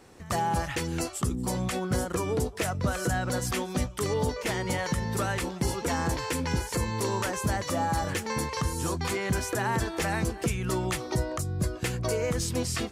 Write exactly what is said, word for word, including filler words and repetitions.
Soy como una roca, palabras no me tocan y adentro hay un volcán, pronto va a estallar. Yo quiero estar tranquilo, es mi situación.